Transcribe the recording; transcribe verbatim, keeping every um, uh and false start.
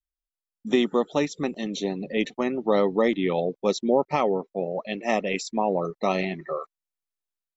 The replacement engine, a twin-row radial, was more powerful and had a smaller diameter.